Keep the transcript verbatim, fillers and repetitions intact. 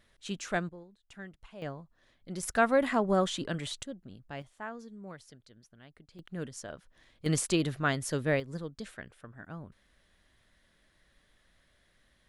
She trembled, turned pale, and discovered how well she understood me by a thousand more symptoms than I could take notice of, in a state of mind so very little different from her own.